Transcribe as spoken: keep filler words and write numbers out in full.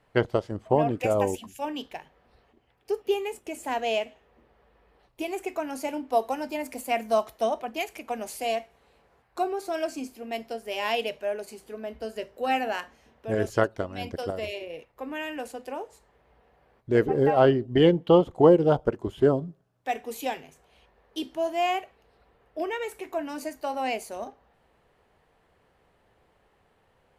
Orquesta una sinfónica orquesta o... sinfónica. Tú tienes que saber, tienes que conocer un poco, no tienes que ser doctor, pero tienes que conocer cómo son los instrumentos de aire, pero los instrumentos de cuerda, pero los Exactamente, instrumentos claro. de... ¿Cómo eran los otros? De- Me eh, faltaban hay vientos, cuerdas, percusión. percusiones. Y poder, una vez que conoces todo eso,